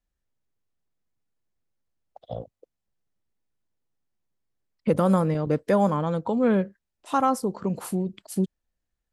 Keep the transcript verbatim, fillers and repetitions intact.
어, 대단하네요. 몇백 원 안 하는 껌을 팔아서 그런 구,